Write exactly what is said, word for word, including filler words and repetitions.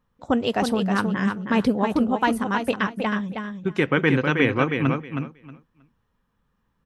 คนเอกชนทำนะหมายถึงว่าคนทั่วไปสามารถไปอัพได้คือเก็บไว้เป็นดัตต้าเบสว่ามันมัน